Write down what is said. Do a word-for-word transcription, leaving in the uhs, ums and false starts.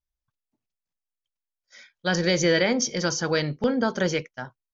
L'església d'Arenys és el següent punt del trajecte.